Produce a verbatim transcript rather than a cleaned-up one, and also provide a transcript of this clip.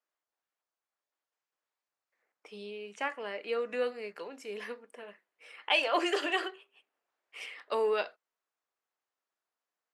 Thì chắc là yêu đương thì cũng chỉ là một thời anh ôi giời ơi! Ừ, ạ.